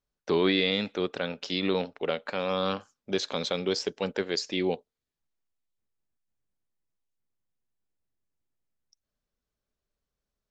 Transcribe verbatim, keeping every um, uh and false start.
Todo bien, todo tranquilo, por acá descansando este puente festivo.